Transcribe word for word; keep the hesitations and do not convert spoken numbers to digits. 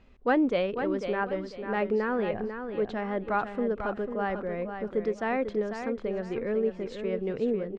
One day One it was Mather's Magnalia, Magnalia, which I had brought from the public library with a desire to know something of the early history of New England.